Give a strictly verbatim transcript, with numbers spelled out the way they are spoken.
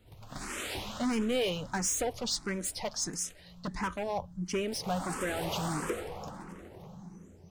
est né à Sulphur Springs, Texas, de parents James Michael Brown Junior